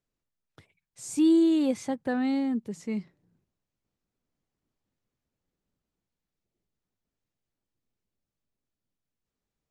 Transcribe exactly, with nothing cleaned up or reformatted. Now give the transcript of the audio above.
Sí, exactamente, sí.